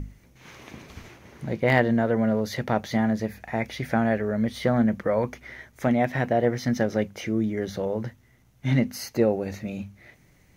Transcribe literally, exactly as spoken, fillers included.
Like, I had another one of those hip-hop Santas. I actually found out at a rummage sale and it broke. Funny, I've had that ever since I was like two years old. And it's still with me.